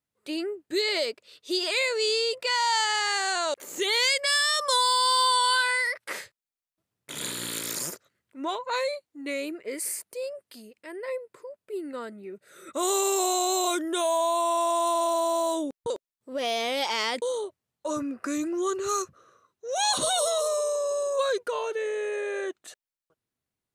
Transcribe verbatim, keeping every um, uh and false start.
Ding big. Here we go. Cinnamork. My name is Stinky, and I'm pooping on you. Oh no! Where at? I'm getting one half. Woohoo! I got it!